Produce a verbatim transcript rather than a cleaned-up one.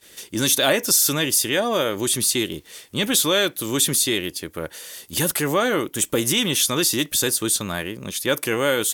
И, значит, а это сценарий сериала, восемь серий. Мне присылают восемь серий, типа. Я открываю, то есть, по идее, мне сейчас надо сидеть писать свой сценарий. Значит, я открываю